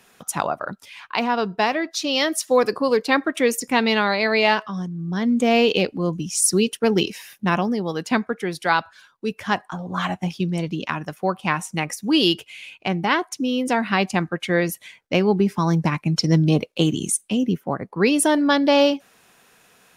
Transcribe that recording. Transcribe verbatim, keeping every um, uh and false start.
However, I have a better chance for the cooler temperatures to come in our area on Monday. It will be sweet relief. Not only will the temperatures drop, we cut a lot of the humidity out of the forecast next week. And that means our high temperatures, they will be falling back into the mid eighties, eighty-four degrees on Monday.